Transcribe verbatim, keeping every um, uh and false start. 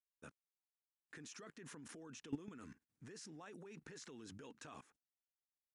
Constructed from forged aluminum, this lightweight pistol is built tough.